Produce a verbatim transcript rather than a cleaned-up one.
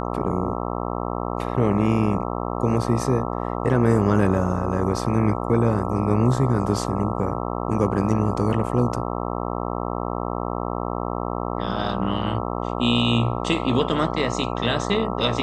pero, pero ni, como se dice, era medio mala la, la educación de mi escuela con de música, entonces nunca, nunca aprendimos a tocar la flauta. Ah, no, no. Y, che, ¿y vos tomaste así clase, así